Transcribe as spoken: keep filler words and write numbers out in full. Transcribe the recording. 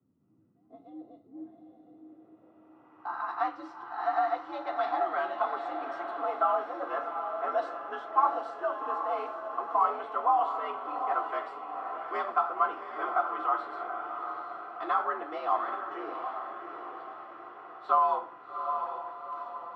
I just, I, I can't get my head around it how we're sinking six million dollars into this, and this, there's problems still to this day. I'm calling Mister Walsh saying, please get them fixed. We haven't got the money, we haven't got the resources. And now we're into May already, June. So,